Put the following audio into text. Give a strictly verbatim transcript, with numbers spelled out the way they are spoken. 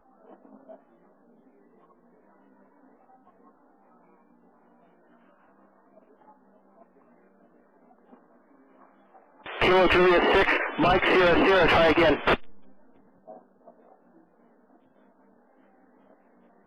Kilo Juliet six, Mike Sierra Sierra, try again.